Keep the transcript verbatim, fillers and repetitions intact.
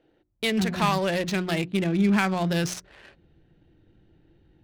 into mm-hmm. college and like, you know, you have all this